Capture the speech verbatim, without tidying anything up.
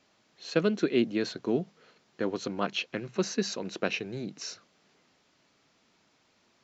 seven to eight years ago there was much emphasis on special needs